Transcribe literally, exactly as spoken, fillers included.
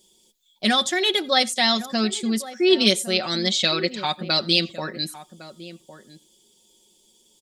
an alternative lifestyles coach who was previously on the show to talk about the importance